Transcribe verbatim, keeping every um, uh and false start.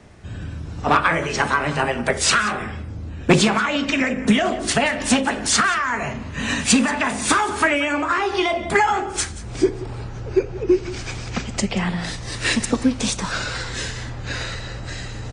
Aber alle diese Verräter werden bezahlen. Mit ihrem eigenen Blut werden sie bezahlen. Sie werden saufen in ihrem eigenen Blut. Bitte gerne. Jetzt beruhig dich doch.